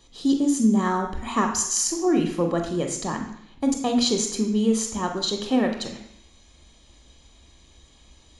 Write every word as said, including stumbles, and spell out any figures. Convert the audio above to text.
He is now perhaps sorry for what he has done and anxious to re-establish a character.